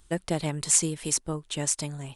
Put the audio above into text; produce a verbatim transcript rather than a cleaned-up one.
looked at him to see if he spoke jestingly.